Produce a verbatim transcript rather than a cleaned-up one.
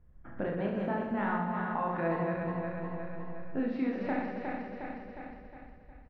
But it makes sense now. All good. So she was attracted.